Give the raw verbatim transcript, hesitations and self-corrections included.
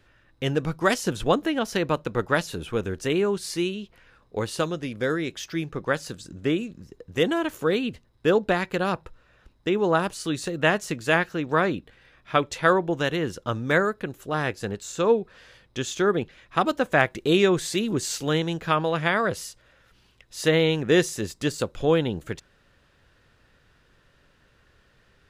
And the progressives, one thing I'll say about the progressives, whether it's A O C or some of the very extreme progressives, they, they're not afraid. They'll back it up. They will absolutely say, that's exactly right. How terrible that is. American flags, and it's so disturbing. How about the fact A O C was slamming Kamala Harris, saying this is disappointing for...